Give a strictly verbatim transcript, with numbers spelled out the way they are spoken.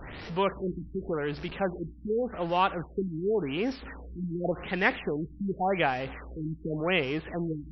book in particular is because it feels a lot of similarities, a lot of connections to Haggai in some ways, and